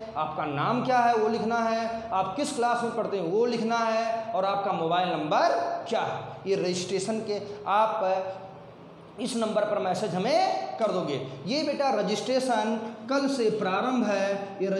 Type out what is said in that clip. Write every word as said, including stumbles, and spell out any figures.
आपका नाम क्या है वो लिखना है, आप किस क्लास में पढ़ते हैं वो लिखना है, और आपका मोबाइल नंबर क्या है। ये रजिस्ट्रेशन के आप इस नंबर पर मैसेज हमें कर दोगे। ये बेटा रजिस्ट्रेशन कल से प्रारंभ है। ये